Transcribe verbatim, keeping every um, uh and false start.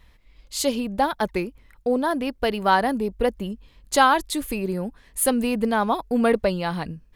ਸ਼ਹੀਦਾਂ ਅਤੇ ਉਨ੍ਹਾਂ ਦੇ ਪਰਿਵਾਰਾਂ ਦੇ ਪ੍ਰਤੀ ਚਾਰ ਚੁਫੇਰਿਓਂ ਸੰਵੇਦਨਾਵਾਂ ਉਮੜ ਪਈਆਂ ਹਨ।